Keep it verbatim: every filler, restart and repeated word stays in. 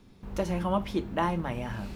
จะใช้คำว่าผิดได้ไหมอะครับ